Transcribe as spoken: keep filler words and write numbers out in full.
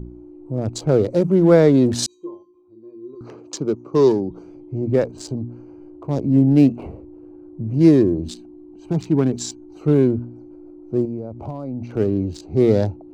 Well, I tell you, everywhere you stop and then look to the pool, you get some quite unique views, especially when it's through the uh, pine trees here